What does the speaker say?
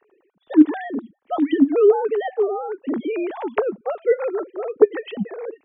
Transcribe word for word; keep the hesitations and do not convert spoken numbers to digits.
Sometimes, something so long as that long, and gee, I'll do a buffer of a flow protection code.